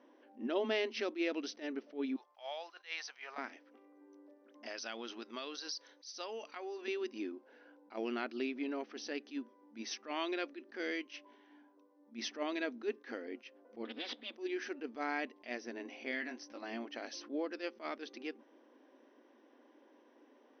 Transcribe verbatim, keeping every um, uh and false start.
No man shall be able to stand before you all the days of your life. As I was with Moses, so I will be with you. I will not leave you nor forsake you. Be strong and of good courage. Be strong and of good courage, for to this people you shall divide as an inheritance the land which I swore to their fathers to give them.